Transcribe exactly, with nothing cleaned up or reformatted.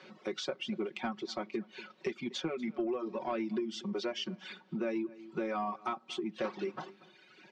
exceptionally good at counter-attacking. If you turn your ball over, that is lose some possession, they they are absolutely deadly.